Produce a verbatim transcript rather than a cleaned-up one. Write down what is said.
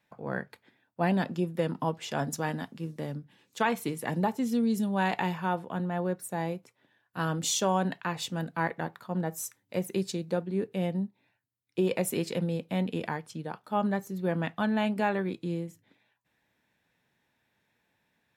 work? Why not give them options? Why not give them choices? And that is the reason why I have on my website, um, shawn ashman art dot com. That's S H A W N A S H M A N A R T dot com. That is where my online gallery is.